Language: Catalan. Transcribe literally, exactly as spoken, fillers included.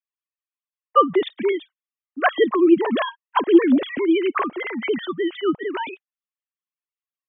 Poc després, va ser convidada a fer la llesteria de cotles dins del seu treball.